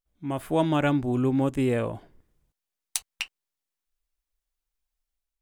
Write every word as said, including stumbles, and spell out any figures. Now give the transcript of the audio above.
Mafua marambulu modhiewo